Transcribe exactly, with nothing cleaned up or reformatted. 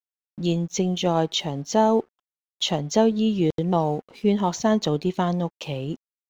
現正在長洲長洲醫院路勸學生早啲返屋企